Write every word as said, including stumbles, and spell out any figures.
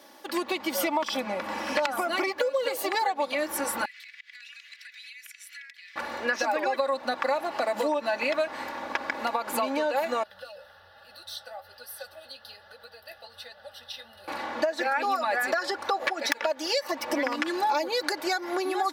Вот эти все машины. Да, придумали себе работать. На да, поворот направо, поворот вот. налево, на вокзал Меня туда. Да, идут штрафы. То есть сотрудники ГИБДД получают больше, чем мы. Даже, кто, даже кто хочет подъехать к нам, они говорят, я, мы не можем.